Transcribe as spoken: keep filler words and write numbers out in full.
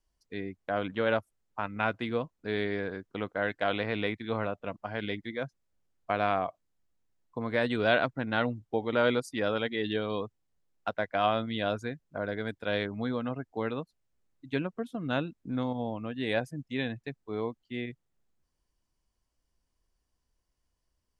eh, cable- yo era fanático de colocar cables eléctricos, ¿verdad? Trampas eléctricas para como que ayudar a frenar un poco la velocidad a la que ellos atacaban mi base. La verdad que me trae muy buenos recuerdos. Yo en lo personal no, no llegué a sentir en este juego que